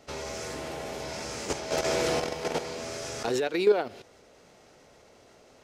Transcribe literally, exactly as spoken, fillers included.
Allá arriba